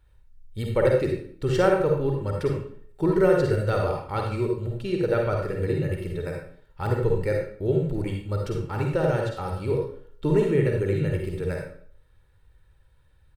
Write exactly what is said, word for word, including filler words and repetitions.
இப்படத்தில் துஷார் கபூர் மற்றும் குல்ராஜ் ரந்தாவா ஆகியோர் முக்கிய கதாபாத்திரங்களில் நடிக்கின்றனர். அனுபம் கெர், ஓம் பூரி மற்றும் அனிதா ராஜ் ஆகியோர் துணை வேடங்களில் நடிக்கின்றனர்.